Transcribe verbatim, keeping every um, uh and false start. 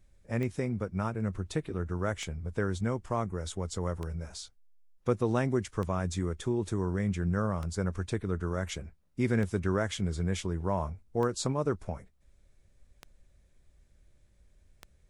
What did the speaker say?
Anything but not in a particular direction, but there is no progress whatsoever in this. But the language provides you a tool to arrange your neurons in a particular direction, even if the direction is initially wrong, or at some other point.